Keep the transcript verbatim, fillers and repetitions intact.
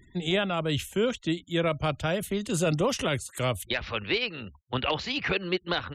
Ehren, aber ich fürchte, Ihrer Partei fehlt es an Durchschlagskraft. Ja, von wegen. Und auch Sie können mitmachen.